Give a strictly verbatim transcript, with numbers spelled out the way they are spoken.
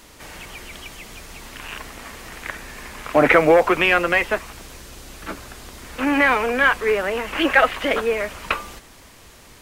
Want to come walk with me on the mesa? No, not really. I think I'll stay here.